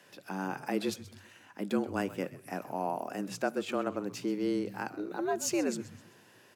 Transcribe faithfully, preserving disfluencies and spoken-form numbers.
Uh, I just, I don't like it at all. And the stuff that's showing up on the T V, I, I'm not seeing as